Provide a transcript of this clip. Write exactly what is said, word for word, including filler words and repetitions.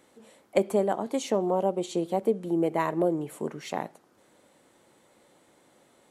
اطلاعات شما را به شرکت بیمه درمان می فروشد.